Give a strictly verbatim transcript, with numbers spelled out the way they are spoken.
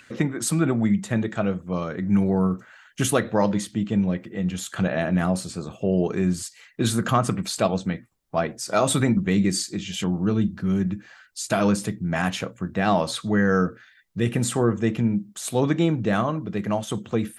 I think that's something that we tend to kind of uh, ignore, just like broadly speaking, like in just kind of analysis as a whole, is is the concept of styles make fights. I also think Vegas is just a really good stylistic matchup for Dallas, where they can sort of they can slow the game down, but they can also play